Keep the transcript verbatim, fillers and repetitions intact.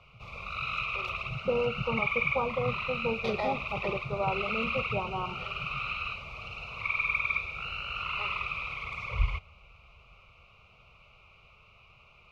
Se desconoce cuál de estos dos le gusta, pero probablemente sean ambos.